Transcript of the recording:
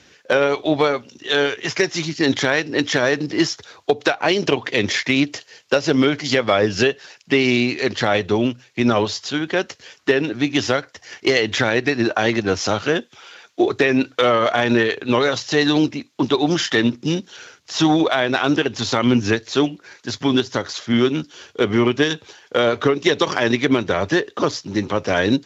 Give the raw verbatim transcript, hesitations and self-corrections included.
Äh, aber äh, ist letztlich nicht entscheidend. Entscheidend ist, ob der Eindruck entsteht, dass er möglicherweise die Entscheidung hinauszögert. Denn, wie gesagt, er entscheidet in eigener Sache. Denn äh, eine Neuauszählung, die unter Umständen zu einer anderen Zusammensetzung des Bundestags führen äh, würde, äh, könnte ja doch einige Mandate kosten den Parteien.